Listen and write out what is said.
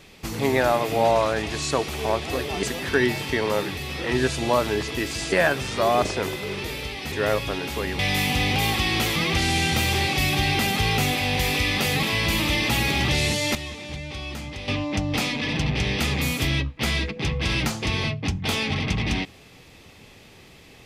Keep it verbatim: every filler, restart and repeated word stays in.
hanging out on the wall, and you're just so pumped. Like, it's a crazy feeling of it, and you just love it. It's just, yeah, this is awesome. Adrenaline is what you